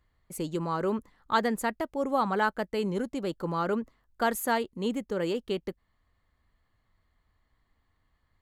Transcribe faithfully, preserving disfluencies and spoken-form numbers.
செய்யுமாறும், அதன் சட்டப்பூர்வ அமலாக்கத்தை நிறுத்தி வைக்குமாறும் கர்சாய் நீதித்துறையை கேட்டுக்